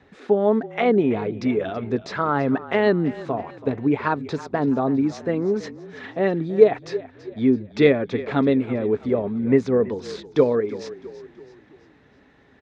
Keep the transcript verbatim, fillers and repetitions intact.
form any idea of the time and thought that we have to spend on these things, and yet you dare to come in here with your miserable stories.